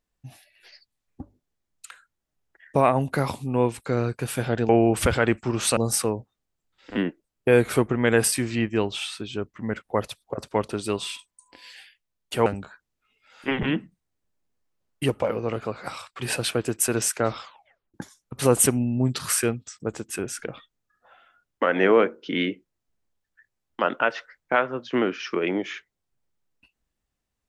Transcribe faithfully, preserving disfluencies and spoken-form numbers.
Pá, há um carro novo que a, que a Ferrari, ou o Ferrari Puro Sangue lançou, Hum, é, que foi o primeiro S U V deles, ou seja, o primeiro quarto, quatro portas deles, que é o Sangue. uhum. E opá, eu adoro aquele carro, por isso acho que vai ter de ser esse carro. Apesar de ser muito recente, vai ter de ser esse carro. Mano, eu aqui, mano, acho que a casa dos meus sonhos